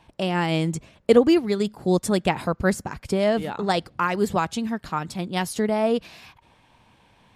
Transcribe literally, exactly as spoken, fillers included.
And it'll be really cool to like get her perspective. Yeah. Like I was watching her content yesterday